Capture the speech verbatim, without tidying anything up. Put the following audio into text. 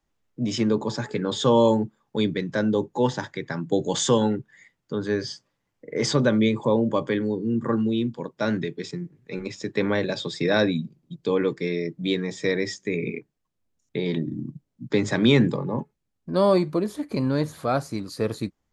diciendo cosas que no son o inventando cosas que tampoco son. Entonces, eso también juega un papel, muy- un rol muy importante pues, en, en este tema de la sociedad y, y todo lo que viene a ser este, el pensamiento, ¿no? No, y por eso es que no es fácil ser psicólogo.